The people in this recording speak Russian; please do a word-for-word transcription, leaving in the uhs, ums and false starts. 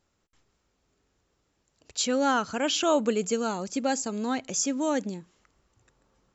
пчела хорошо были дела у тебя со мной а сегодня